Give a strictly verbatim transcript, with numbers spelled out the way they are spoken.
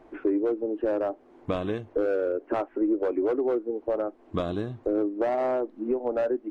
ایفایی بازی میکردم. بله. تفریحی والیبال بازی میکنم. بله. و یه هنر